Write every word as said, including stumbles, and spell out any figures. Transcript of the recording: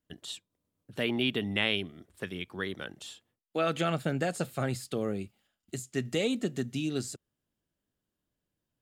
they need a name for the agreement. Well, Jonathan, that's a funny story. It's the day that the deal is